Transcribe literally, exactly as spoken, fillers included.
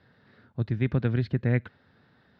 Οτιδήποτε βρίσκεται έξω